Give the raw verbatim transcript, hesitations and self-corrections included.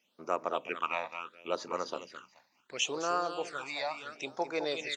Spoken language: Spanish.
da para preparar la Semana Santa? Pues una cofradía, el tiempo que necesita